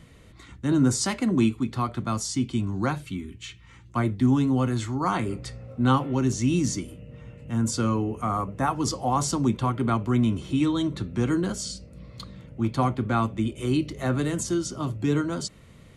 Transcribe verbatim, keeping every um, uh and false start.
Then in the second week, we talked about seeking refuge by doing what is right, not what is easy. And so uh, that was awesome. We talked about bringing healing to bitterness. We talked about the eight evidences of bitterness.